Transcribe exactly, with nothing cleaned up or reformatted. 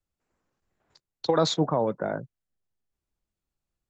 थोड़ा सूखा होता है।